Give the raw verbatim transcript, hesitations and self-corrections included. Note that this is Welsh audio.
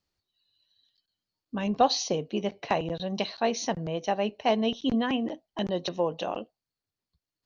Mae'n bosib bydd y ceir yn dechrau symud ar ei pen ei hunain yn y dyfodol.